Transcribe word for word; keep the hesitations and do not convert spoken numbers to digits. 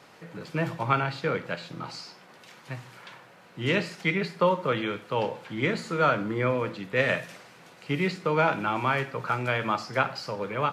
ですね、お話をいたします。イエス・キリストというと、イエスが名字でキリストが名前と考えますが、そうでは